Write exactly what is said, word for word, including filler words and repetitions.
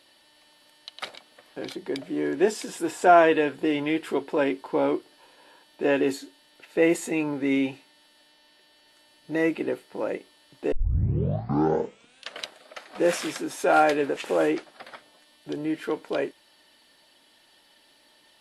There's a good view. This is the side of the neutral plate quote that is facing the negative plate. This is the side of the plate, the neutral plate.